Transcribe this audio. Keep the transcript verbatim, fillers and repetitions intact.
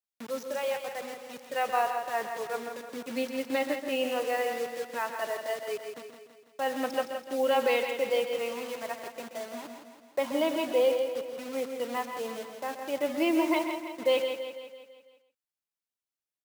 दूसरा या पता नहीं तीसरा बार शायद होगा, मतलब क्योंकि बीच बीच में ऐसे सीन वगैरह यूट्यूब में आता रहता है देखती, पर मतलब पूरा बैठ के देख रही हूँ, ये मेरा सेकंड टाइम है। पहले भी देख चुकी हूँ इतना सीन इसका, फिर भी मैं देख